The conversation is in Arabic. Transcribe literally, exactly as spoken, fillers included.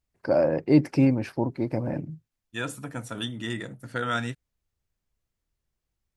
ثمانية كيه مش فور كيه كمان. يا اسطى ده كان سبعين جيجا، انت فاهم يعني ايه؟